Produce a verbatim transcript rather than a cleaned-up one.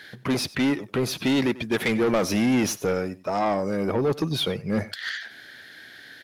O príncipe, o príncipe Philip defendeu o nazista e tal, né? Rolou tudo isso aí, né?